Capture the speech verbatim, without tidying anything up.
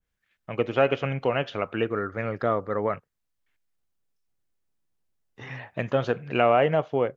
Aunque tú sabes que son inconexas las películas, al fin y al cabo, pero bueno. Entonces, la vaina fue